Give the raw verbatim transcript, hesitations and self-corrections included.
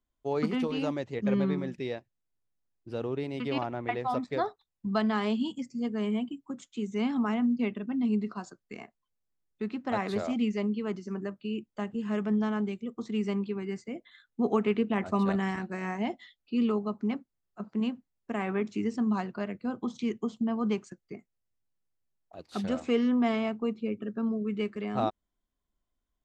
वो ही चीज क्योंकि हमें थिएटर में भी हम्म मिलती है। जरूरी नहीं कि क्योंकि वहां ना मिले प्लेटफॉर्म्स सबके। ना बनाए ही इसलिए गए हैं कि कुछ चीजें हमारे हम थिएटर में नहीं दिखा सकते हैं, क्योंकि अच्छा। प्राइवेसी रीजन की वजह से, मतलब कि ताकि हर बंदा ना देख ले, उस रीजन की वजह से वो ओटीटी प्लेटफॉर्म अच्छा। बनाया गया है कि लोग अपने अपनी प्राइवेट चीजें संभाल कर रखें और उस चीज उसमें वो देख सकते हैं। अब जो अच्छा। फिल्म है या कोई थिएटर पे मूवी देख रहे हैं हम, हाँ।